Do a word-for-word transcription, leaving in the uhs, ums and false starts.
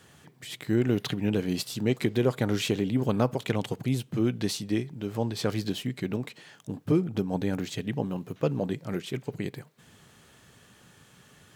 puisque le tribunal avait estimé que dès lors qu'un logiciel est libre, n'importe quelle entreprise peut décider de vendre des services dessus, que donc on peut demander un logiciel libre, mais on ne peut pas demander un logiciel propriétaire.